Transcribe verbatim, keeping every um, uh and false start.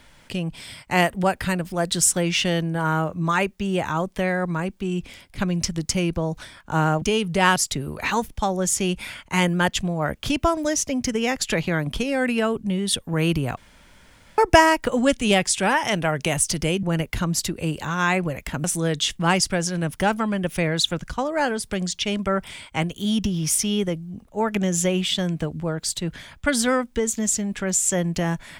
looking at what kind of legislation uh, might be out there, might be coming to the table. Uh, Dave Dastu, health policy, and much more. Keep on listening to The Extra here on K R D O News Radio. We're back with The Extra and our guest today when it comes to A I, when it comes to Litch, Vice President of Government Affairs for the Colorado Springs Chamber and E D C, the organization that works to preserve business interests and uh,